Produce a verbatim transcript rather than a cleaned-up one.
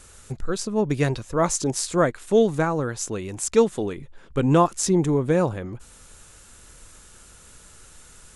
And Percival began to thrust and strike full valorously and skillfully, but naught seemed to avail him.